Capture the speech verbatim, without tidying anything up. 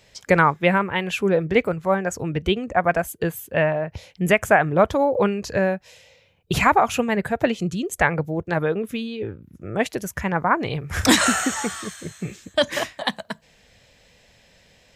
Genau, wir haben eine Schule im Blick und wollen das unbedingt, aber das ist äh, ein Sechser im Lotto und äh, ich habe auch schon meine körperlichen Dienste angeboten, aber irgendwie möchte das keiner wahrnehmen.